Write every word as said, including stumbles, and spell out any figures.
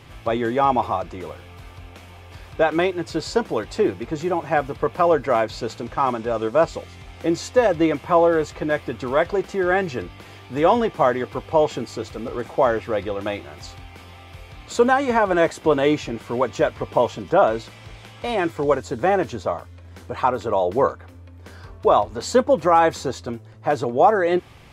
by your Yamaha dealer. That maintenance is simpler too, because you don't have the propeller drive system common to other vessels. Instead, the impeller is connected directly to your engine, the only part of your propulsion system that requires regular maintenance. So now you have an explanation for what jet propulsion does and for what its advantages are. But how does it all work? Well, the simple drive system has a water in